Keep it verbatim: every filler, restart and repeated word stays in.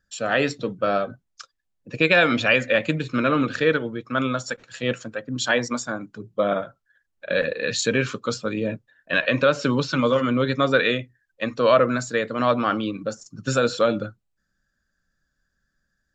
مش عايز تبقى، انت كده كده مش عايز، اكيد بتتمنى لهم الخير وبيتمنى لنفسك الخير، فانت اكيد مش عايز مثلا تبقى آه، الشرير في القصه دي يعني. يعني انت بس بتبص الموضوع من وجهه نظر ايه، انتوا اقرب ناس ليا، طب انا اقعد مع مين؟ بس انت تسال السؤال ده.